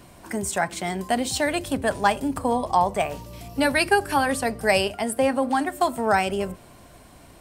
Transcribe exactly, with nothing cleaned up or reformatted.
construction that is sure to keep it light and cool all day. Noriko colors are great as they have a wonderful variety of